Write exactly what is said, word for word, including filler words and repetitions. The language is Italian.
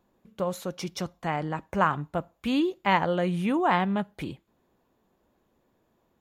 piuttosto cicciottella, plump, P L U M P.